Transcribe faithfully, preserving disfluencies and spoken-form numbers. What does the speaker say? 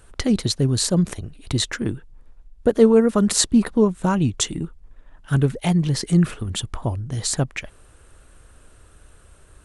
Potatoes, they were something, it is true, but they were of unspeakable value to, and of endless influence upon, their subject.